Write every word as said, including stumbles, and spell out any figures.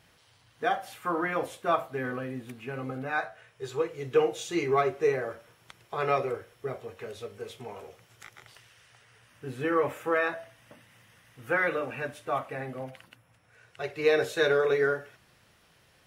That's for real stuff there, ladies and gentlemen. That is what you don't see right there on other replicas of this model. The zero fret, very little headstock angle. Like Deanna said earlier,